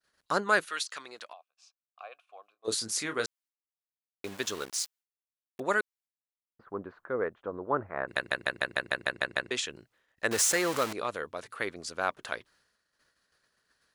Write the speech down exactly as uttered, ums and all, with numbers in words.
On my first coming into office, I had formed the most sincere resolution in vigilance. But what are when discouraged on the one hand and, and, and, and, and, and, and ambition, and assailed on the other by the cravings of appetite?